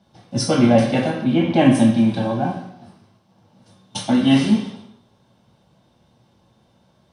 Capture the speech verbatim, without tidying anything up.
इसको डिवाइड किया था तो ये टेन सेंटीमीटर होगा और ये भी